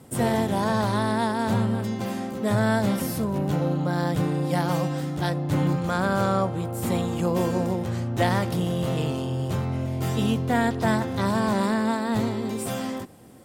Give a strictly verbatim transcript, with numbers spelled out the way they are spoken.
Sarap na sumayaw at tumawid sa'yo lagi itataas